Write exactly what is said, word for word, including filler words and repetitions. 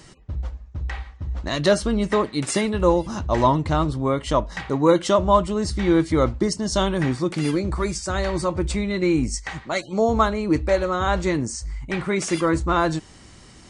Now, just when you thought you'd seen it all, along comes Workshop. The Workshop module is for you if you're a business owner who's looking to increase sales opportunities, make more money with better margins, increase the gross margin